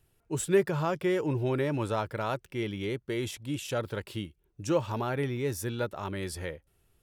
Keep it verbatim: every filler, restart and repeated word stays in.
اس نے کہا کہ انہوں نے مذاکرات کے لیے پیشگی شرط رکھی جو ہمارے لیے ذلت آمیز ہے۔